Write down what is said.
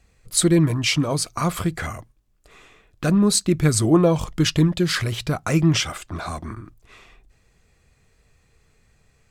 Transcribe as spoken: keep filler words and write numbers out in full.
zu den Menschen aus Afrika. Dann muss die Person auch bestimmte schlechte Eigenschaften haben.